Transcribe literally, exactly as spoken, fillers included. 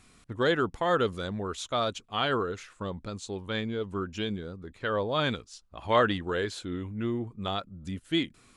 The greater part of them were Scotch-Irish from Pennsylvania, Virginia, the Carolinas, a hardy race who knew not defeat.